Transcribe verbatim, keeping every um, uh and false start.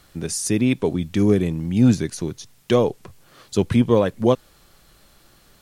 in the city, but we do it in music, so it's dope. So people are like, what